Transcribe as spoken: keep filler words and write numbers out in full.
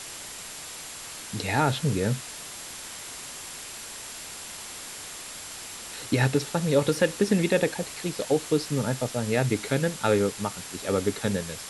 Ja, schon, gell? Ja, das frage ich mich auch. Das ist halt ein bisschen wieder der Kalte Krieg, so aufrüsten und einfach sagen, ja, wir können, aber wir machen es nicht, aber wir können es.